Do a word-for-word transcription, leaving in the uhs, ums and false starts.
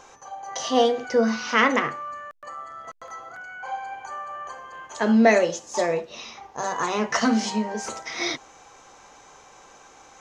came to Hannah. I'm Mary, sorry. Uh, I am confused.